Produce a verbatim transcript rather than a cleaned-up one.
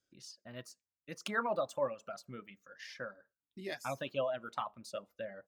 and it's it's Guillermo del Toro's best movie for sure. Yes, I don't think he'll ever top himself there.